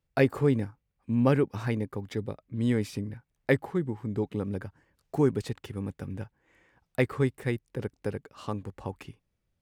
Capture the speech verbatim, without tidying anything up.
ꯑꯩꯈꯣꯏꯅ ꯃꯔꯨꯞ ꯍꯥꯏꯅ ꯀꯧꯖꯕ ꯃꯤꯑꯣꯏꯁꯤꯡꯅ ꯑꯩꯈꯣꯏꯕꯨ ꯍꯨꯟꯗꯣꯛꯂꯝꯂꯒ ꯀꯣꯏꯕ ꯆꯠꯈꯤꯕ ꯃꯇꯝꯗ ꯑꯩꯈꯣꯏꯈꯩ ꯇꯔꯛ-ꯇꯔꯛ ꯍꯥꯡꯕ ꯐꯥꯎꯈꯤ ꯫